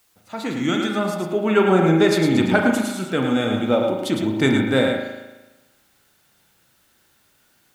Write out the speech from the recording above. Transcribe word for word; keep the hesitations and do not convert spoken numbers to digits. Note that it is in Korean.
사실 류현진 선수도 뽑으려고 했는데 지금 이제 팔꿈치 수술 때문에 우리가 뽑지 못했는데